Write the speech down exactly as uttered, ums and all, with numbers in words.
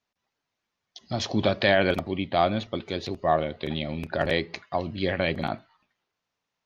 Nascut a terres napolitanes perquè el seu pare tenia un càrrec al virregnat.